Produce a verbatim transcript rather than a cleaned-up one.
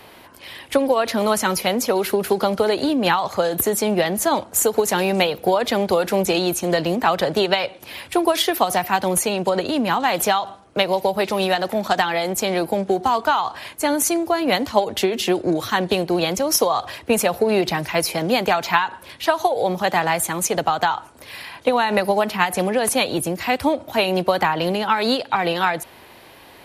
中国承诺向全球输出更多的疫苗和资金援赠，似乎想与美国争夺终结疫情的领导者地位。中国是否在发动新一波的疫苗外交？美国国会众议院的共和党人近日公布报告，将新冠源头直指武汉病毒研究所，并且呼吁展开全面调查。稍后我们会带来详细的报道。另外，美国观察节目热线已经开通，欢迎您拨打零零二一二零二。